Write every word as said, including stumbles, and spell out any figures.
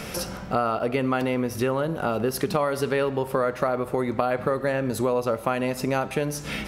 Uh, again, my name is Dylan. Uh, this guitar is available for our Try Before You Buy program as well as our financing options.